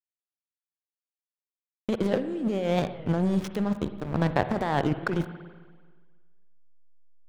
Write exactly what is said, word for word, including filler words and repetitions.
え、じゃあ海で何してますいつも？なんかただゆっくり